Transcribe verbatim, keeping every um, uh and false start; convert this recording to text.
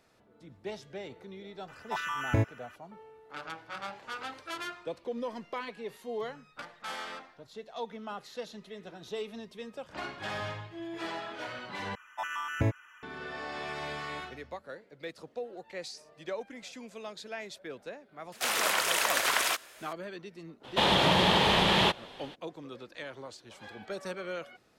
Die best B, kunnen jullie dan glissig maken daarvan? Dat komt nog een paar keer voor. Dat zit ook in maat zesentwintig en zevenentwintig. Meneer Bakker, het Metropoolorkest die de openingstune van Langs de Lijn speelt, hè? Maar wat komt er bij? Nou, we hebben dit in... Dit... Om, ook omdat het erg lastig is van trompet, hebben we